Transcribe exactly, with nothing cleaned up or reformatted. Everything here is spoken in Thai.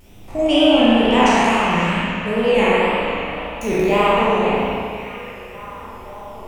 พรุ่งนี้วันหยุดราชการนะรู้หรือยังหยุดยาวพรุ่งนี้